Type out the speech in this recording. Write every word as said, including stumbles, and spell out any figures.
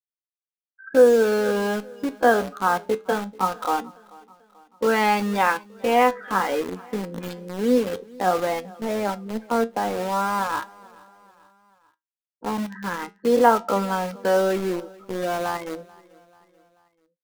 คือพี่เติงคะพี่เติงฟังก่อนแวนอยากแก้ไขสิ่งนี้แต่แวนแค่ยังไม่เข้าใจว่าปัญหาที่เรากำลังเจออยู่คืออะไร